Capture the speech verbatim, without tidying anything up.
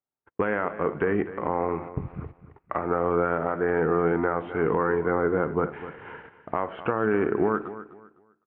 layout update. Um, I know that I didn't really announce it or anything like that, but I've started work